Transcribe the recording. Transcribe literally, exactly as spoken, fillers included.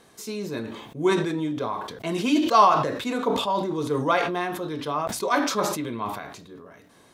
season with the new doctor. And he thought that Peter Capaldi was the right man for the job, so I trust Steven Moffat to do the right